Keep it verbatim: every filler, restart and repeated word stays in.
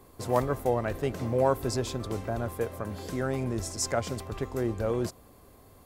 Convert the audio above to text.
It's wonderful, and I think more physicians would benefit from hearing these discussions, particularly those